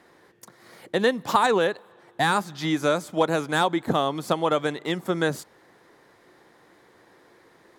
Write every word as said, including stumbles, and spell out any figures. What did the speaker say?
And then Pilate asked Jesus what has now become somewhat of an infamous